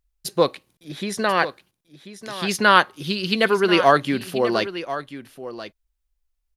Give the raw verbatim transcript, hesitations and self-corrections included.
book, he's not, he's not, he's not, he, he never really argued for like, really argued for like